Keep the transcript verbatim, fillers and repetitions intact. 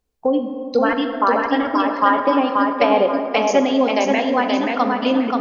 कोई तुम्हारी पार्ट का ना कोई हाथ है ना कोई पैर है, ऐसा नहीं होता है। मैं तुम्हारी ना कंप्लेन